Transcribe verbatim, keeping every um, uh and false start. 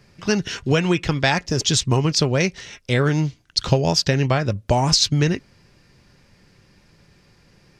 When we come back, that's just moments away. Aaron Kowal standing by, the Boss Minute.